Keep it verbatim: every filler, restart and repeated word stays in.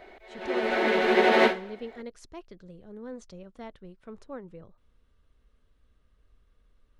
She told me of leaving unexpectedly on Wednesday of that week from Thornville.